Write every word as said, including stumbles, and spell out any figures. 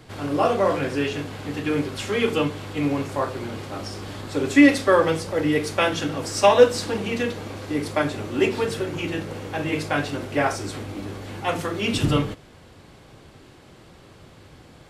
And a lot of organisation into doing the three of them in one forty minute class. So the three experiments are the expansion of solids when heated, the expansion of liquids when heated, and the expansion of gases when heated. And for each of them,